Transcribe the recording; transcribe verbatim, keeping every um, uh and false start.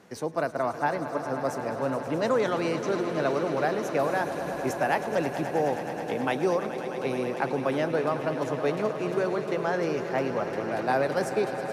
Empezó para trabajar en fuerzas básicas. Bueno, primero ya lo había hecho Edwin El Agüero Morales, que ahora estará con el equipo eh, mayor, eh, acompañando a Iván Franco Sopeño, y luego el tema de Jairo Arreola. La verdad es que